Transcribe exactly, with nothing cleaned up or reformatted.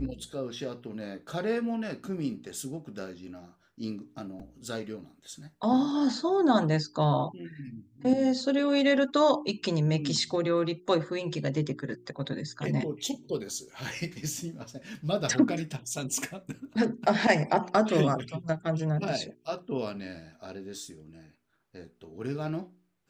も使うし、あとね、カレーもね、クミンってすごく大事なイング、あの、材料なんですね。ああ、そうなんですか。うん、うん。えー、それを入れると、一気にメキシうん。コ料理っぽい雰囲気が出てくるってことですかね。えっと、ちょっとです。はい。すいません。まだ他にたくさん使って。あ、はい。あ、あとはどんな感じなんでしょはい。あとはね、あれですよね。えっと、オレガノ。